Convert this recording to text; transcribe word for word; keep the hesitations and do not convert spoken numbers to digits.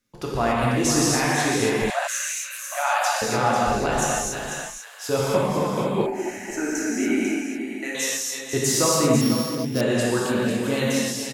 multiply, and this is actually a blessing. God's blessing. So, so to me, it's, it's something that is working against